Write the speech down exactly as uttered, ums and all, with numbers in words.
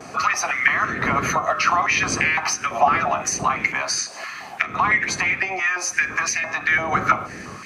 place in America for atrocious acts of violence like this. And my understanding is that this had to do with the